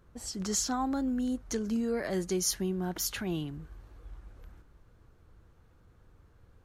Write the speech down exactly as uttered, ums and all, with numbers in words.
The salmon meet the lure as they swim upstream.